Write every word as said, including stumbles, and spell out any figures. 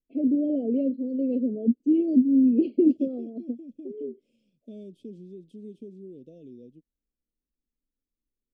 太多了，练成那个什么肌肉记忆，你知道吗？呃，确实是，这个确实是有道理的。就